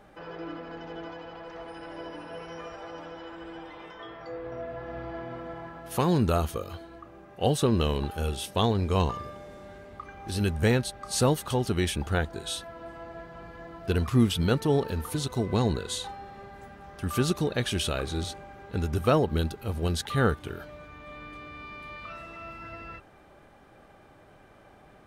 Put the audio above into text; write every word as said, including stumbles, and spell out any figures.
Falun Dafa, also known as Falun Gong, is an advanced self-cultivation practice that improves mental and physical wellness through physical exercises and the development of one's character.